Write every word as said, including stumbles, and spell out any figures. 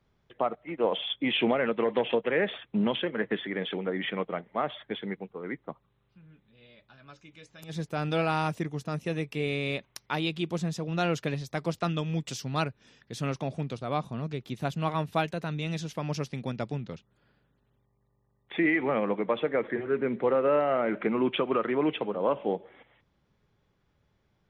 partidos y sumar en otros dos o tres, no se merece seguir en segunda división otro año más, que ese es mi punto de vista. Eh, además, Quique, este año se está dando la circunstancia de que hay equipos en segunda a los que les está costando mucho sumar, que son los conjuntos de abajo, ¿no? Que quizás no hagan falta también esos famosos cincuenta puntos. Sí, bueno, lo que pasa es que al final de temporada el que no lucha por arriba lucha por abajo.